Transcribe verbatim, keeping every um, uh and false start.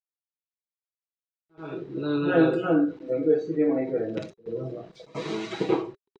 那那那两个世界贸易个人的。